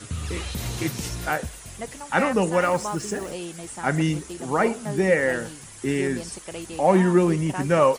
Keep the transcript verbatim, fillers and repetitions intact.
it, it's I, I don't know what else to say. I mean, right there is all you really need to know.